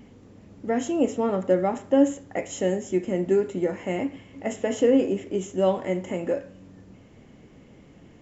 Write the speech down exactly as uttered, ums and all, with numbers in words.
brushing is one of the roughest actions you can do to your hair especially if it's long and tangled